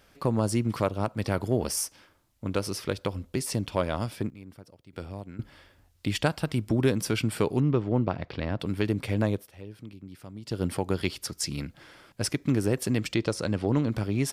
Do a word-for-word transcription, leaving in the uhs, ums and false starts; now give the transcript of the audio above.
Komma sieben Quadratmeter groß. Und das ist vielleicht doch ein bisschen teuer, finden jedenfalls auch die Behörden. Die Stadt hat die Bude inzwischen für unbewohnbar erklärt und will dem Kellner jetzt helfen, gegen die Vermieterin vor Gericht zu ziehen. Es gibt ein Gesetz, in dem steht, dass eine Wohnung in Paris